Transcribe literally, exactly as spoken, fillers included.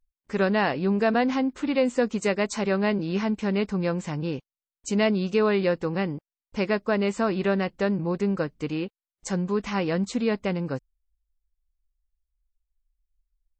그러나 용감한 한 프리랜서 기자가 촬영한 이 한 편의 동영상이 지난 이 개월여 동안 백악관에서 일어났던 모든 것들이 전부 다 연출이었다는 것.